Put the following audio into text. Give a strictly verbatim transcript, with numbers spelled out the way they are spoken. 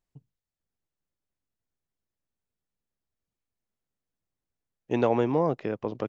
Énormément, ok, par exemple, à